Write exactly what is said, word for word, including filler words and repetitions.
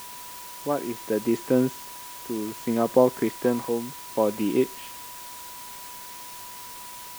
What is the distance to Singapore Christian Home for The Aged?